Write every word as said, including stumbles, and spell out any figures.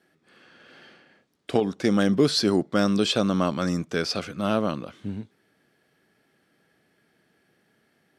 tolv timmar i en buss ihop, men ändå känner man att man inte är särskilt nära varandra. Mm.